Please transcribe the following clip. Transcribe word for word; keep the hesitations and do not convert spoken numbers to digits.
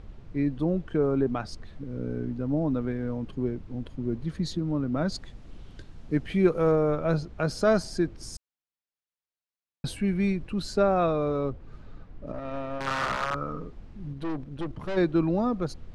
et donc euh, les masques. Euh, évidemment, on, avait, on, trouvait, on trouvait difficilement les masques. Et puis euh, à, à ça, c'est suivi tout ça euh, euh, de, de près et de loin, parce que